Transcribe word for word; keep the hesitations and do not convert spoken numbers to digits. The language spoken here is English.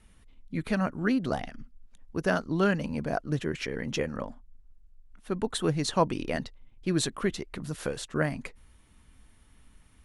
You cannot read Lamb without learning about literature in general, for books were his hobby and he was a critic of the first rank.